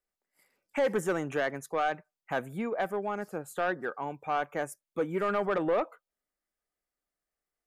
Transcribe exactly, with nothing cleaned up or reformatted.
Hey Brazilian Dragon Squad, have you ever wanted to start your own podcast but you don't know where to look?